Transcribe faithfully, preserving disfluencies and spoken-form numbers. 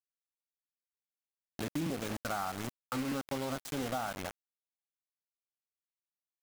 Le pinne ventrali hanno una colorazione varia.